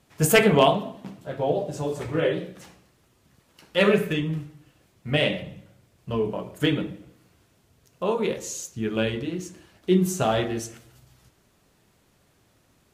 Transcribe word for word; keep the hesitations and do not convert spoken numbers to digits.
The second one I bought is also great. Everything men know about women. Oh yes, dear ladies, inside is